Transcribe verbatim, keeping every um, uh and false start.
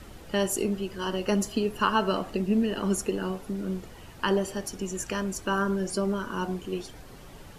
da ist irgendwie gerade ganz viel Farbe auf dem Himmel ausgelaufen und alles hatte dieses ganz warme Sommerabendlicht.